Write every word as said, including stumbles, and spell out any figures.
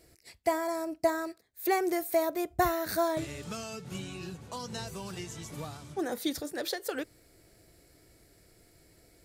Tam tam, flemme de faire des paroles. Les mobiles, en avant les histoires. On infiltre Snapchat sur le...